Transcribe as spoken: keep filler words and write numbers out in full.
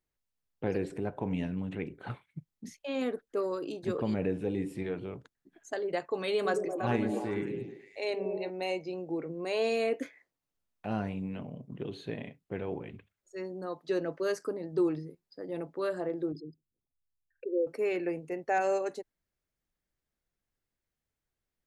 pero es que la comida es muy rica. Cierto, y Y yo, y comer es delicioso. salir a comer y además que estamos Ay, en, sí. en, en Medellín Gourmet. Ay, no, yo sé, pero bueno. Entonces, no, yo no puedo es con el dulce, o sea, yo no puedo dejar el dulce. Creo que lo he intentado ochenta